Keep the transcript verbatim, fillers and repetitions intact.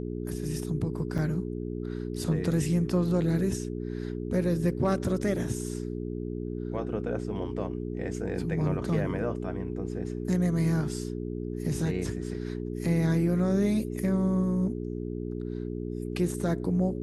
Este sí está un poco caro. Son sí. trescientos dólares, pero es de cuatro teras. cuatro teras es un montón. Es, es tecnología montón. M dos también, entonces. En M dos, exacto. Sí, sí, sí. Eh, hay uno de uh, que está como